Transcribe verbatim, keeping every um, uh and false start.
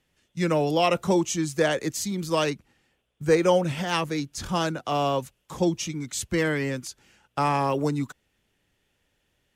you know, a lot of coaches that it seems like they don't have a ton of coaching experience uh, when you